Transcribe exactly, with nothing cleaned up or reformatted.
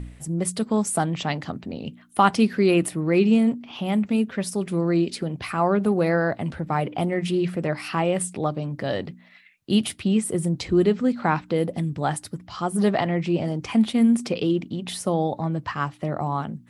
Mystical Sunshine Company. Fati creates radiant, handmade crystal jewelry to empower the wearer and provide energy for their highest loving good. Each piece is intuitively crafted and blessed with positive energy and intentions to aid each soul on the path they're on.